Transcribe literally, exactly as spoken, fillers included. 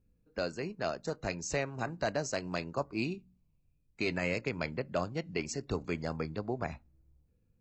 tờ giấy nợ cho Thành xem, hắn ta đã dành mảnh góp ý. Kỳ này cái mảnh đất đó nhất định sẽ thuộc về nhà mình đó bố mẹ.